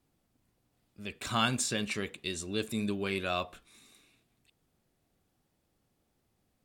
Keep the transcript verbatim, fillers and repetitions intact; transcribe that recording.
The concentric is lifting the weight up.